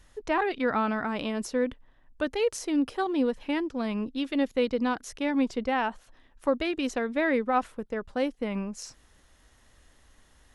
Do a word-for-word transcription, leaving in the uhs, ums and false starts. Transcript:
"Doubt it, your honor," I answered, "but they'd soon kill me with handling, even if they did not scare me to death, for babies are very rough with their playthings."